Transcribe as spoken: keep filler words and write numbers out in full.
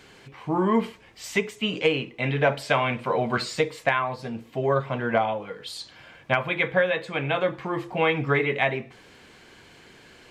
Proof sixty-eight ended up selling for over six thousand four hundred dollars. Now if we compare that to another Proof coin graded at a